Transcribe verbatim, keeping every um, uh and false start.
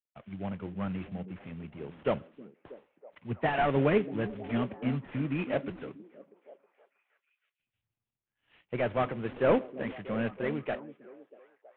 uh, you want to go run these multifamily deals. So with that out of the way, let's jump into the episode. Hey guys, welcome to the show. Thanks for joining us today. We've got